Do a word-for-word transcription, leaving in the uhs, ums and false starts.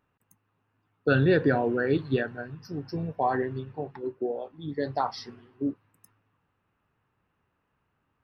本列表为也门驻中华人民共和国历任大使名录。